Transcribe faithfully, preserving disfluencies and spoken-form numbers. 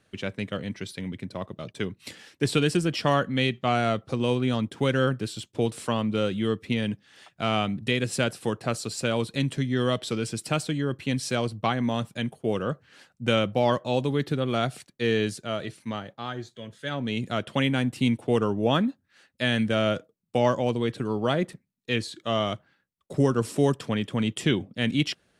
which I think are interesting and we can talk about too. This, so this is a chart made by uh, Pololi on Twitter. This is pulled from the European um, data sets for Tesla sales into Europe. So this is Tesla European sales by month and quarter. The bar all the way to the left is, uh, if my eyes don't fail me, uh, twenty nineteen quarter one. And the bar all the way to the right is uh, quarter four twenty twenty-two. And each